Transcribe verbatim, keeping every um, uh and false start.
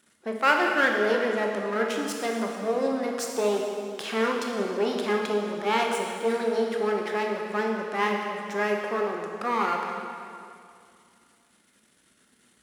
My father heard later that the merchant spent the whole next day counting and recounting the bags and filling each one and trying to find the bag of dried corn on the cob.